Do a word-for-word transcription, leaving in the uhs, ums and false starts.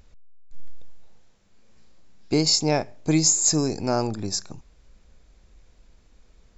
песня присциллы на английском